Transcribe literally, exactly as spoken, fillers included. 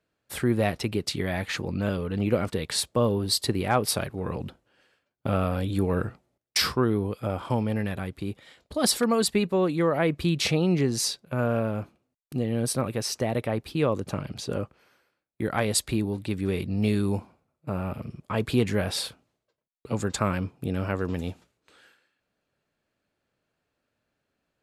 through that to get to your actual node, and you don't have to expose to the outside world uh, your true uh, home internet I P. Plus, for most people, your I P changes. Uh, you know, it's not like a static I P all the time. So your I S P will give you a new um, I P address over time. You know, however many